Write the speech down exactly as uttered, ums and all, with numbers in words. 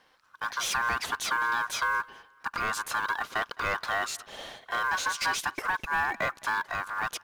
Thank you so much for tuning in to the Positivity Effect podcast, and this is just a quick new update over at